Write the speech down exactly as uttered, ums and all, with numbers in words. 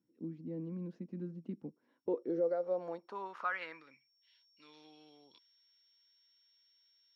os de anime no sentido de, tipo... Pô, eu jogava muito Fire Emblem no...